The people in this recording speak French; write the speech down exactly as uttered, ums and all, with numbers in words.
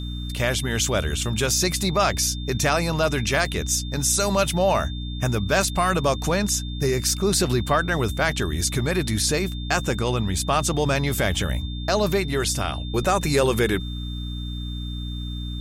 Cashmere sweaters from just sixty bucks, Italian leather jackets, and so much more. And the best part about Quince, they exclusively partner with factories committed to safe, ethical, and responsible manufacturing. Elevate your style without the elevated